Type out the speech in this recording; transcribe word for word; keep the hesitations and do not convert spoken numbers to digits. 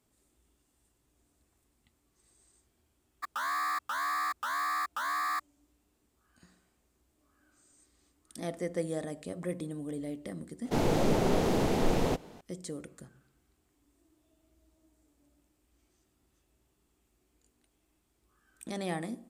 നേരത്തെ തയ്യാറാക്കിയ ബ്രെഡിന് മുകളിലായിട്ട് നമുക്കിത് വെച്ച് കൊടുക്കാം. ഇങ്ങനെയാണ്